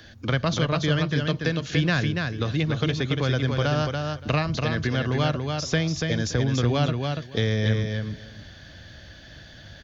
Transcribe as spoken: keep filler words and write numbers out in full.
Repaso, Repaso rápidamente, rápidamente el top ten final. final. Los diez mejores equipos de la temporada. De la temporada. Rams, Rams en el primer lugar, lugar Saints, Saints en el segundo, en el segundo lugar. lugar eh,